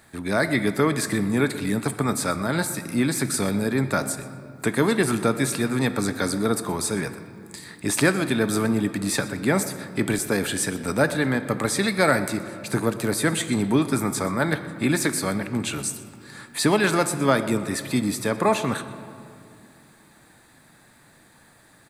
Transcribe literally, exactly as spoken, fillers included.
В Гааге готовы дискриминировать клиентов по национальности или сексуальной ориентации. Таковы результаты исследования по заказу городского совета. Исследователи обзвонили пятьдесят агентств и, представившись арендодателями, попросили гарантий, что квартиросъемщики не будут из национальных или сексуальных меньшинств. Всего лишь двадцать два агента из пятидесяти опрошенных